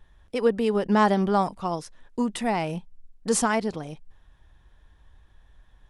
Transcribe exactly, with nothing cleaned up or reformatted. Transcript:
It would be what Madame Blanc calls outré, decidedly.